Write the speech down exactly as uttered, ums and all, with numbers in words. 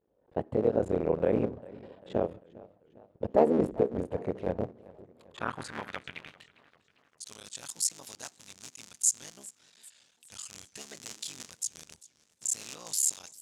והתדר הזה לא נעים. עכשיו, מתי זה מזדקק לנו? שאנחנו עושים עבודה פנימית. זאת אומרת, שאנחנו עושים עבודה פנימית עם עצמנו, אנחנו יותר מדייקים עם עצמנו. זה לא סרט